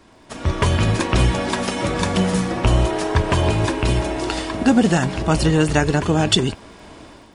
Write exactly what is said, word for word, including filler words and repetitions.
Dobar dan, pozdravlja vas Dragana Kovačević.